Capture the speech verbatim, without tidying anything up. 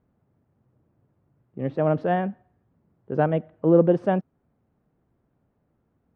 You understand what I'm saying? Does that make a little bit of sense?